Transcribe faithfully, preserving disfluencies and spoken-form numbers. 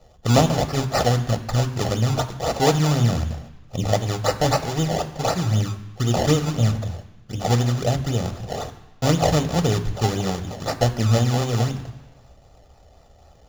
Imagínate cuánta turbulence for your union. You have an expressly pursue you to the certain answer, rigidity at the answer. Might find other superiorities respecting manual right.